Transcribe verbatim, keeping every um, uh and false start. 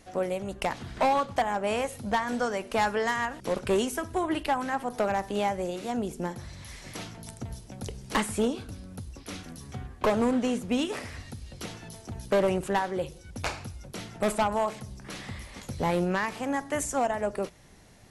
Polémica otra vez, dando de qué hablar, porque hizo pública una fotografía de ella misma, así, con un disbig, pero inflable. Por favor, la imagen atesora lo que